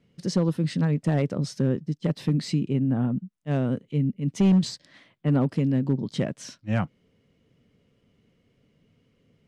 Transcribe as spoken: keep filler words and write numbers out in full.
dezelfde functionaliteit als de, de chatfunctie in, uh, uh, in, in Teams en ook in uh, Google Chat. Ja.